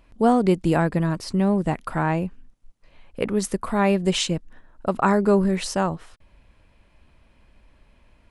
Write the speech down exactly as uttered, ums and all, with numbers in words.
Well did the Argonauts know that cry. It was the cry of the ship, of Argo herself.